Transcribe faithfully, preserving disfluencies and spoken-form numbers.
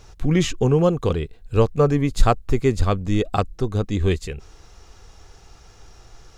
police অনুমান করে, রত্নাদেবী ছাদ থেকে ঝাঁপ দিয়ে আত্মঘাতী হয়েছেন